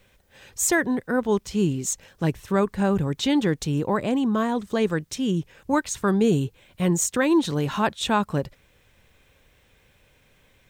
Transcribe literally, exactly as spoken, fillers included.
Certain herbal teas, like throat coat or ginger tea or any mild-flavored tea, works for me, and strangely hot chocolate